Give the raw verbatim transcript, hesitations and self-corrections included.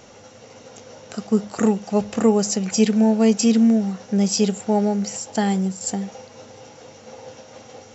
какой круг вопросов дерьмовое дерьмо на дерьмовом станется